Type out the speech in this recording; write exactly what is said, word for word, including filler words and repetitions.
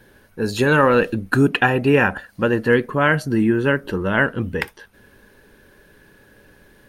It's generally a good idea, but it requires the user to learn a bit.